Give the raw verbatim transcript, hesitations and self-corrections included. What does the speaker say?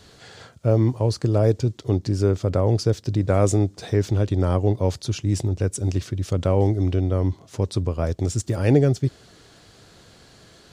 ähm, ausgeleitet. Und diese Verdauungssäfte, die da sind, helfen halt die Nahrung aufzuschließen und letztendlich für die Verdauung im Dünndarm vorzubereiten. Das ist die eine ganz wichtige